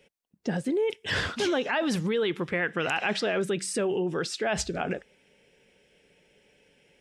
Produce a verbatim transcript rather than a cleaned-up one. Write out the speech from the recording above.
doesn't it? And like, I was really prepared for that. Actually, I was like so overstressed about it.